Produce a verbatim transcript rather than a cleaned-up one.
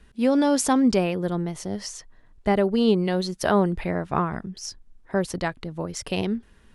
You'll know some day, little missus, that a wean knows its own pair of arms, her seductive voice came.